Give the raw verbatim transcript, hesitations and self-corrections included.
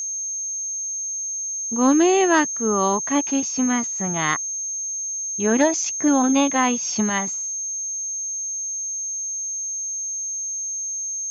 ご迷惑をおかけしますが、よろしくお願いします。